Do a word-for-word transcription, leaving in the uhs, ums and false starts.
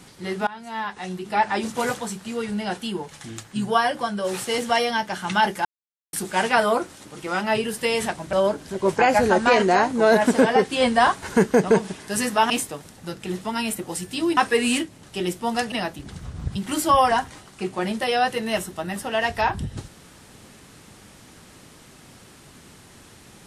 les van a, a indicar, hay un polo positivo y un negativo. Uh-huh. Igual cuando ustedes vayan a Cajamarca, su cargador, porque van a ir ustedes a comprador, a comprarse a Cajamarca, la tienda, ¿no? comprarse a la tienda, ¿no? Entonces van a esto, que les pongan este positivo y a pedir que les pongan negativo. Incluso ahora que el cuarenta ya va a tener su panel solar acá,